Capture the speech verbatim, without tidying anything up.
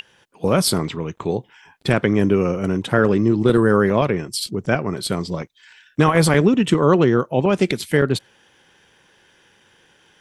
Well, that sounds really cool. Tapping into a, an entirely new literary audience with that one, it sounds like. Now, as I alluded to earlier, although I think it's fair to